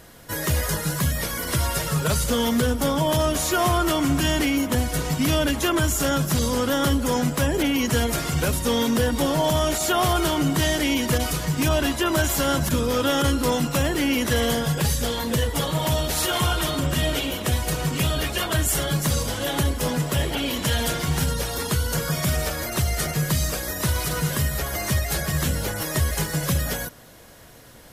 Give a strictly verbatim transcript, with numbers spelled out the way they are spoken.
رفتم با شالم دریده یار جمع سر تو رنگم پریده رفتم با شالم دریده یار جمع سر تو رنگم پریده رفتم با شالم دریده یار جمع سر تو رنگم پریده